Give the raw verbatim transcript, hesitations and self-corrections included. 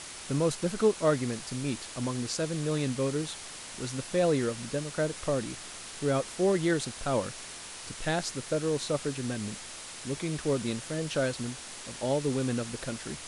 The most difficult argument to meet among the seven million voters was the failure of the Democratic Party, throughout four years of power, to pass the federal suffrage amendment looking toward the enfranchisement of all the women of the country.